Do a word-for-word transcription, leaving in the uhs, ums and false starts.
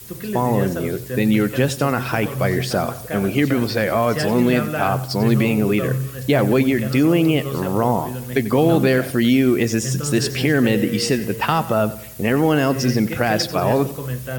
following you, then you're just on a hike by yourself. And we hear people say, oh, it's lonely at the top, it's lonely being a leader. Yeah, well, you're doing it wrong. The goal there for you is it's this pyramid that you sit at the top of, and everyone else is impressed by all the